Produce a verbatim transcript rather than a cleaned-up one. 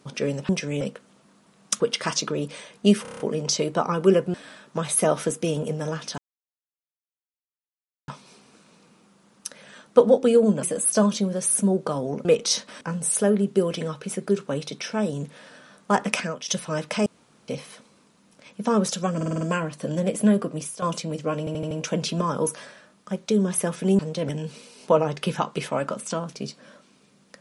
during the pandemic, which category you fall into, but I will admit myself as being in the latter. But what we all know is that starting with a small goal, admit, and slowly building up is a good way to train, like the couch to five K. If, if I was to run a marathon, then it's no good me starting with running twenty miles. I'd do myself an injury and well, I'd give up before I got started.